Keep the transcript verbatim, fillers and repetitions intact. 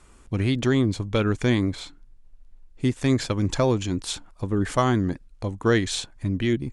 But he dreams of better things. He thinks of intelligence, of refinement, of grace and beauty.